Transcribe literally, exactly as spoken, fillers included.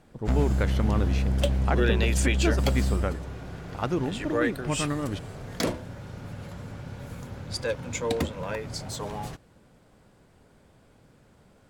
ரொம்ப ஒரு கஷ்டமான விஷயம். Really neat feature. பத்தி சொல்றாரு. அது ரொம்ப இம்பார்ட்டன்டான விஷயம். Step controls and lights and so on.